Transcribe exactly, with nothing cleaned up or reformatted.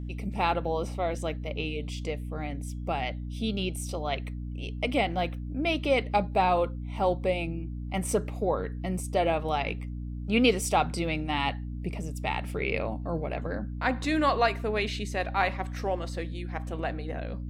compatible as far as like the age difference, but he needs to like, again, like make it about helping and support instead of like, you need to stop doing that because it's bad for you or whatever. I do not like the way she said, I have trauma, so you have to let me know.